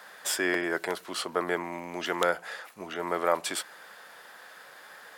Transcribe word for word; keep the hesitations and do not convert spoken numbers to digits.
si, jakým způsobem je můžeme, můžeme v rámci